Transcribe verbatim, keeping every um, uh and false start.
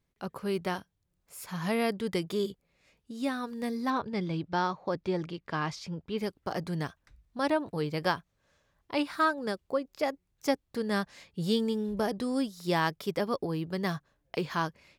ꯑꯩꯈꯣꯏꯗ ꯁꯍꯔ ꯑꯗꯨꯗꯒꯤ ꯌꯥꯝꯅ ꯂꯥꯞꯅ ꯂꯩꯕ ꯍꯣꯇꯦꯜꯒꯤ ꯀꯥꯁꯤꯡ ꯄꯤꯔꯛꯄ ꯑꯗꯨꯅ ꯃꯔꯝ ꯑꯣꯏꯔꯒ ꯑꯩꯍꯥꯛꯅ ꯀꯣꯏꯆꯠ ꯆꯠꯇꯨꯅ ꯌꯦꯡꯅꯤꯡꯕ ꯑꯗꯨ ꯌꯥꯈꯤꯗꯕ ꯑꯣꯏꯕꯅ ꯑꯩꯍꯥꯛ